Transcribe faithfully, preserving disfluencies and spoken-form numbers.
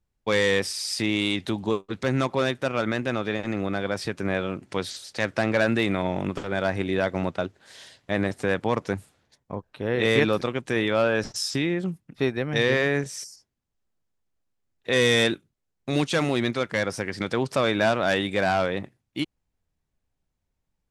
Pues si tus golpes no conectan realmente no tiene ninguna gracia tener, pues ser tan grande y no, no tener agilidad como tal en este deporte. Ok, El fíjate. otro que te iba a decir Sí, dime, dime. es el mucho movimiento de cadera, o sea que si no te gusta bailar, ahí grave.